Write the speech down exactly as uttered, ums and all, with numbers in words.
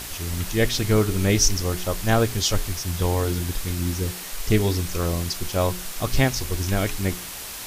If you actually go to the Mason's Workshop, now they're constructing some doors in between these uh, tables and thrones, which I'll I'll cancel because now I can make